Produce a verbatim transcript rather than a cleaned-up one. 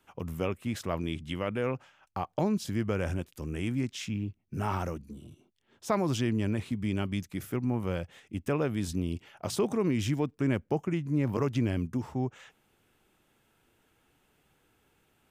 od velkých slavných divadel a on si vybere hned to největší, národní. Samozřejmě nechybí nabídky filmové i televizní a soukromý život plyne poklidně v rodinném duchu,